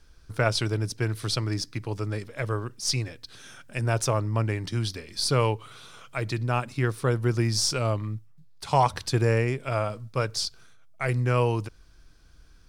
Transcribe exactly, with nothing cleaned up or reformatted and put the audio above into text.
faster than it's been for some of these people than they've ever seen it. And that's on Monday and Tuesday. So I did not hear Fred Ridley's um, talk today, uh, but I know that